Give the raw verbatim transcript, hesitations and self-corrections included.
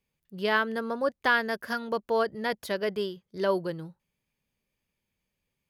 ꯌꯥꯝꯅ ꯃꯃꯨꯠ ꯇꯥꯅ ꯈꯪꯕ ꯄꯣꯠ ꯅꯠꯇ꯭ꯔꯒꯗꯤ ꯂꯧꯒꯅꯨ꯫